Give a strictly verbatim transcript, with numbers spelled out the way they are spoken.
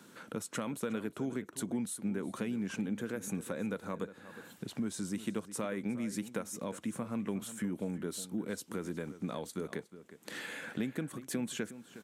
dass Trump seine Rhetorik zugunsten der ukrainischen Interessen verändert habe. Es müsse sich jedoch zeigen, wie sich das auf die Verhandlungsführung des U S-Präsidenten auswirke. Linken-Fraktionschef